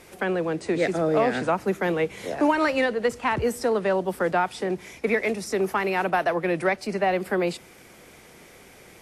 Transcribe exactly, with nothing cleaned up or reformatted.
Friendly one too. Yeah. She's, oh, yeah. oh, she's awfully friendly. Yeah. We want to let you know that this cat is still available for adoption. If you're interested in finding out about that, we're going to direct you to that information.